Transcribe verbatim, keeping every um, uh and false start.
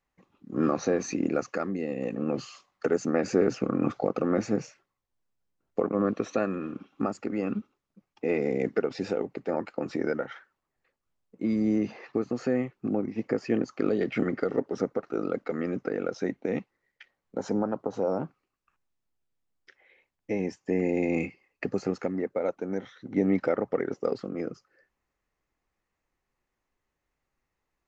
No sé si las cambie en unos tres meses o en unos cuatro meses. Por el momento están más que bien, eh, pero sí es algo que tengo que considerar. Y pues no sé, modificaciones que le haya hecho en mi carro, pues aparte de la camioneta y el aceite, la semana pasada, este, que pues se los cambié para tener bien mi carro para ir a Estados Unidos.